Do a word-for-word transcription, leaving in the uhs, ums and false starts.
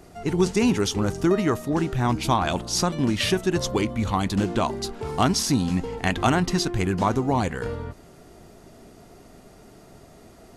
It was dangerous when a thirty or forty pound child suddenly shifted its weight behind an adult, unseen and unanticipated by the rider.